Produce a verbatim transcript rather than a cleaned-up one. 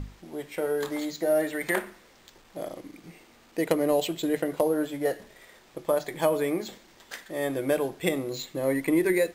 which are these guys right here. Um, they come in all sorts of different colors. You get the plastic housings and the metal pins. Now you can either get